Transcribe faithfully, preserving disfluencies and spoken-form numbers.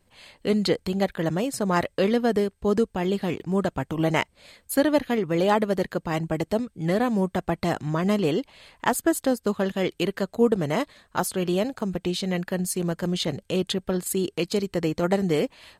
இன்று திங்கட்கிழமை சுமார் எழுபது பொது பள்ளிகள் மூடப்பட்டுள்ளன. சிறுவர்கள் விளையாடுவதற்கு பயன்படுத்தும் நிறமூட்டப்பட்ட மணலில் அஸ்பெஸ்டஸ் துகள்கள் இருக்கக்கூடும் என Australian competition and consumer commission A triple C எச்சரித்ததை தொடர்ந்து